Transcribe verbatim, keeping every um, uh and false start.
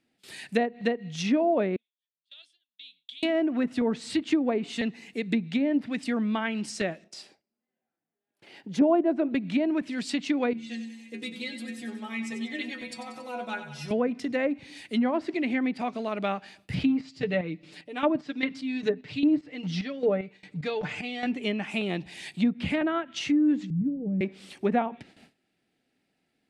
That, that joy doesn't begin with your situation, it begins with your mindset. Joy doesn't begin with your situation, it begins with your mindset. You're going to hear me talk a lot about joy today, and you're also going to hear me talk a lot about peace today. And I would submit to you that peace and joy go hand in hand. You cannot choose joy without